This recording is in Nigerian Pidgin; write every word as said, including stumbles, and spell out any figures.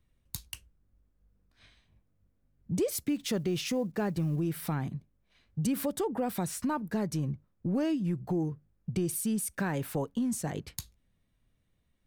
Dis picture dey show garden wey fine. The photographer snap garden wey you go dey see sky for inside.